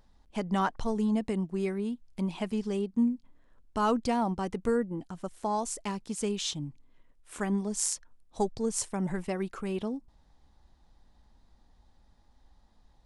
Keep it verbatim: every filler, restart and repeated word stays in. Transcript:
Had not Paulina been weary and heavy-laden, bowed down by the burden of a false accusation, friendless, hopeless from her very cradle?